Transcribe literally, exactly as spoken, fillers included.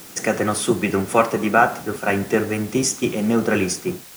Scatenò subito un forte dibattito fra interventisti e neutralisti.